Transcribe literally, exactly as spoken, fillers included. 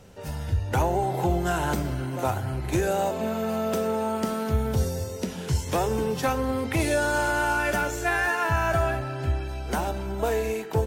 đau khổ ngàn vạn kiếp. Vầng trăng kia ai đã sẽ đôi làm mây cuốn